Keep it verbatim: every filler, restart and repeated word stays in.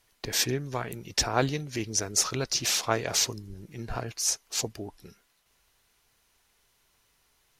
Der Film war in Italien wegen seines relativ frei erfundenen Inhalts verboten.